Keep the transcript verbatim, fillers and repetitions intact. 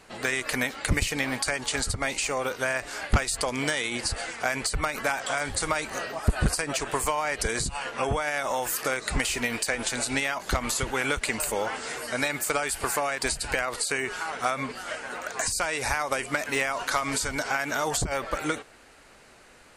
the commissioning intentions to make sure that they're based on needs, and to make that um, to make potential providers aware of the commissioning intentions and the outcomes that we're looking for, and then for those providers to be able to um, say how they've met the outcomes, and, and also look